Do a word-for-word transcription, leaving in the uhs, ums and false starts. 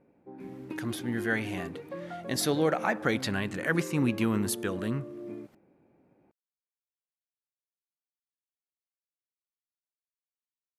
It comes from your very hand. And so, Lord, I pray tonight that everything we do in this building